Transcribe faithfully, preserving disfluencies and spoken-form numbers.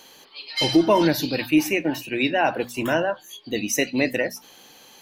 Ocupa una superfície construïda aproximada de disset metres.